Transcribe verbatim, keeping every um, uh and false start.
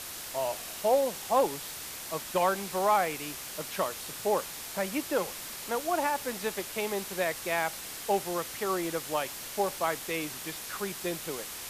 a whole host of garden variety of chart support. How you doing? Now, what happens if it came into that gap over a period of like four or five days and just creeped into it?